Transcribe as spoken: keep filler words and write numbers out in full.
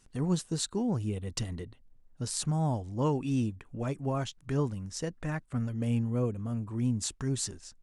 There was the school he had attended, a small, low-eaved, whitewashed building set back from the main road among green spruces.